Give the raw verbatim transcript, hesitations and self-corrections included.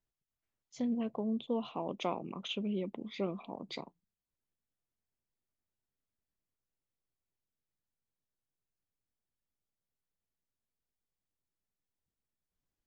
现在工作好找吗？是不是也不是很好找？